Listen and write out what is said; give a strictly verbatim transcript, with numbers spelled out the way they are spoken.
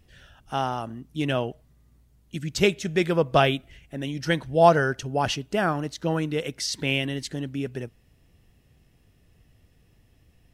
Um, you know, if you take too big of a bite and then you drink water to wash it down, it's going to expand and it's going to be a bit of